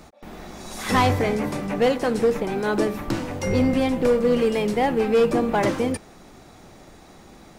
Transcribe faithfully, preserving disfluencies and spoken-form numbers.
Hi friends, welcome to Cinema Buzz. Indian two-wheel இணைந்த விவேகம் படத்தின்